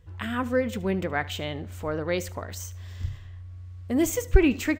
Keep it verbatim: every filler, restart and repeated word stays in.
average wind direction for the race course. And this is pretty tricky